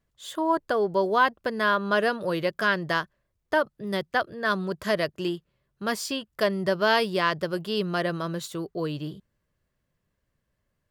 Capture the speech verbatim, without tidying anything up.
ꯁꯣ ꯇꯧꯕ ꯋꯥꯠꯄꯅ ꯃꯔꯝ ꯑꯣꯏꯔꯀꯥꯟꯗ ꯇꯞꯅ ꯇꯞꯅ ꯃꯨꯠꯊꯔꯛꯂꯤ, ꯃꯁꯤ ꯀꯟꯗꯕ ꯌꯥꯗꯕꯒꯤ ꯃꯔꯝ ꯑꯃꯁꯨ ꯑꯣꯏꯔꯤ꯫